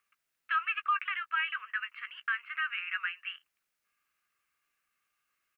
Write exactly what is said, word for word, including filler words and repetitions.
తొమ్మిది కోట్ల రూపాయలు ఉండవచ్చని అంచనా వేయడమైంది.